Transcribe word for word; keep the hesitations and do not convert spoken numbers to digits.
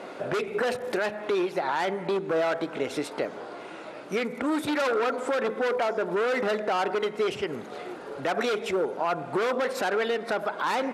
Biggest thrust is antibiotic resistance. In two thousand fourteen report of the World Health Organization, W H O, on global surveillance of antibiotics,